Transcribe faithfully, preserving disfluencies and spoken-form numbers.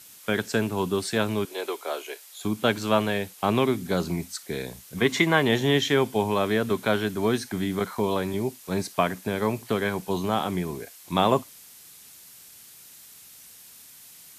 percent ho dosiahnuť nedokáže. Sú tzv. Anorgazmické. Väčšina nežnejšieho pohlavia dokáže dôjsť k vyvrcholeniu len s partnerom, ktorého pozná a miluje. Málo